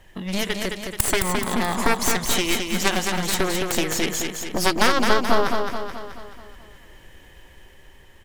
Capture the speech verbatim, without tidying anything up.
вірити цим хлопцям, чи зараз вони чоловіки з одного боку